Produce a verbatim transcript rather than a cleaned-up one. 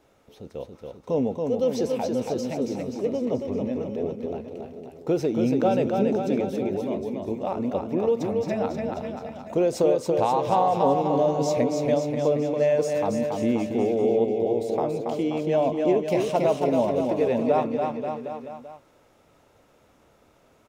그럼 뭐 끝없이 살면서 생기는 끝없는 번뇌는 또 어떻게 할까요? 그래서 인간의 궁극적인 수고는 그거 아닌가? 불로장생 아닌가? 그래서 다함 없는 생명번뇌 삼키고 또 삼키며 이렇게 하다 보면 어떻게 된다?